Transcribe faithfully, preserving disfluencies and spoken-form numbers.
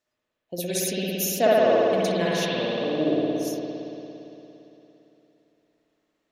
has received several international awards.